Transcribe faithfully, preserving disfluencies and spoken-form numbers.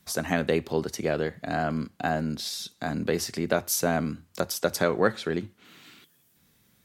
and how they pulled it together. Um, and and basically that's um that's that's how it works, really.